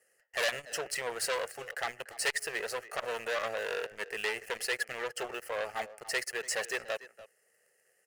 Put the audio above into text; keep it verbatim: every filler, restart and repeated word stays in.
halvanden, to timer, hvor vi sad og fulgte kampene på tekst-tv, og så kom der den der øh, med delay, fem seks minutter tog det for ham på tekst-tv at taste ind, der